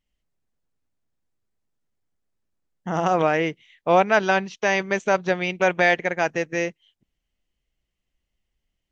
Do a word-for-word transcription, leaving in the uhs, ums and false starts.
हाँ भाई। और ना लंच टाइम में सब जमीन पर बैठ कर खाते थे।